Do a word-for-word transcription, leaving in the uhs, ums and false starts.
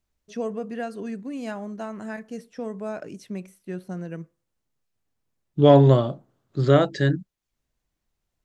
Çorba biraz uygun ya, ondan herkes çorba içmek istiyor sanırım. Valla zaten